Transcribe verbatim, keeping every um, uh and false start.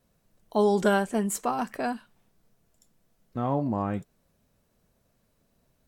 older than Sparker. Oh my.